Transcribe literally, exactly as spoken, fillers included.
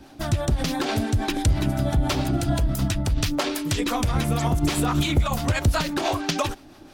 Wir kommen langsam auf die Sache. Ihr glaubt Rap seid tot, doch